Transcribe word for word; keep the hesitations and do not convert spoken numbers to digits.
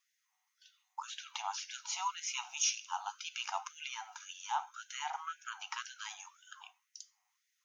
Quest'ultima situazione si avvicina alla tipica poliandria materna praticata dagli umani.